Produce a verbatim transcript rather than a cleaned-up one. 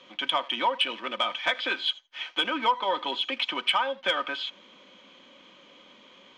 to talk to your children about hexes. The New York Oracle speaks to a child therapist